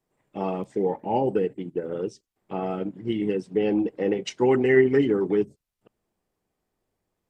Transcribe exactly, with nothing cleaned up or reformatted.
uh, for all that he does. Um, he has been an extraordinary leader with